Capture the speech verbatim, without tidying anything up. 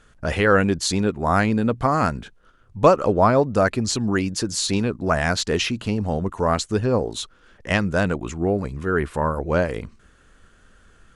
A heron had seen it lying in a pond, but a wild duck in some reeds had seen it last as she came home across the hills, and then it was rolling very far away.